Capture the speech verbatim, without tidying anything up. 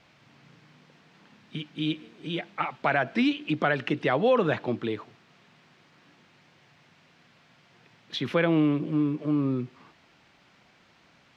Y, y, y a, para ti y para el que te aborda es complejo. Si fuera un, un, un,